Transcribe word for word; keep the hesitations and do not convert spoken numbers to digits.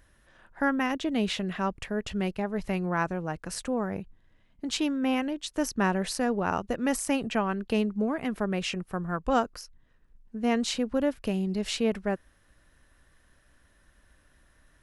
Her imagination helped her to make everything rather like a story, and she managed this matter so well that Miss Saint John gained more information from her books than she would have gained if she had read